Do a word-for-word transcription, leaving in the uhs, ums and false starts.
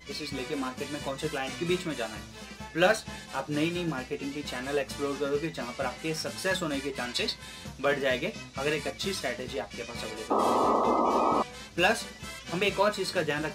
Cases लेके market में कौन से क्लाइंट के बीच में जाना है। प्लस आप नई नई मार्केटिंग की चैनल एक्सप्लोर करोगे जहाँ पर आपके सक्सेस होने के चांसेस बढ़ जाएंगे अगर एक अच्छी स्ट्रैटेजी आपके पास अवेलेबल है। प्लस हमें एक और चीज़ का ध्यान